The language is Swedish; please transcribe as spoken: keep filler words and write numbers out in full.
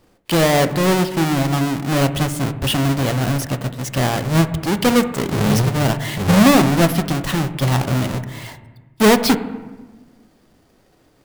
då gick vi igenom några principer som en del har önskat att vi ska djupdyka lite i. Vi ska göra. Men jag fick en tanke här och nu. Jag tycker